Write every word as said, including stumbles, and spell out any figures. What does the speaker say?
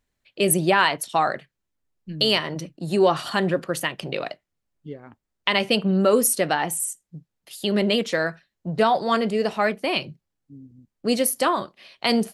is, yeah, it's hard. Mm-hmm. And you a hundred percent can do it. Yeah. And I think most of us, human nature, don't want to do the hard thing. Mm-hmm. We just don't. And